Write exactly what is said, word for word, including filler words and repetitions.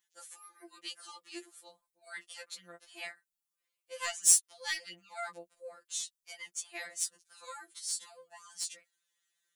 The former would be called beautiful, or in kept in repair. It has a splendid marble porch, and a terrace with carved stone balustering.